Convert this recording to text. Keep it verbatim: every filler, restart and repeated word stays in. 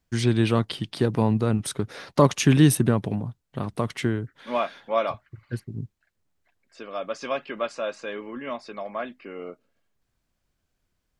juger les gens qui, qui abandonnent, parce que tant que tu lis, c'est bien pour moi. Genre, tant que tu... Ouais, voilà. c'est bon. C'est vrai. Bah, c'est vrai que bah, ça, ça évolue, hein, c'est normal que